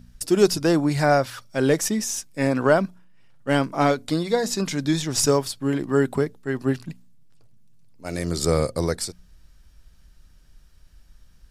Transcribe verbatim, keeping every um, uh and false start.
Studio today we have Alexis and Ram. Ram, uh, can you guys introduce yourselves really very quick, very briefly? My name is uh, Alexis.